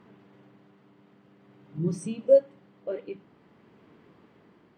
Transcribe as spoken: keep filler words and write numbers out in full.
मुसीबत और